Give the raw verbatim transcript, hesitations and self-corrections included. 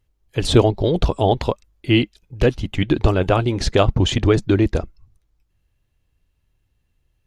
Elle se rencontre entre et d'altitude dans la Darling Scarp au sud-ouest de l'État.